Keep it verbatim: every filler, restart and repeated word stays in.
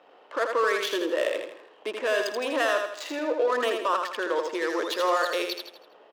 Preparation Day, because we have two ornate box turtles here, which are a